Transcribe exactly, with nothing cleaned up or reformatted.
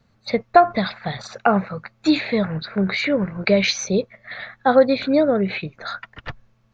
Cette interface invoque différentes fonctions en langage C à redéfinir dans le filtre.